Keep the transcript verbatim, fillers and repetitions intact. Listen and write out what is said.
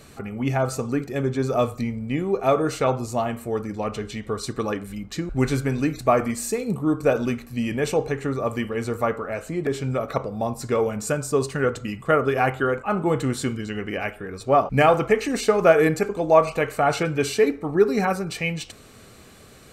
We have some leaked images of the new outer shell design for the Logitech G Pro Superlight V two, which has been leaked by the same group that leaked the initial pictures of the Razer Viper S E edition a couple months ago, and since those turned out to be incredibly accurate, I'm going to assume these are going to be accurate as well. Now, the pictures show that in typical Logitech fashion, the shape really hasn't changed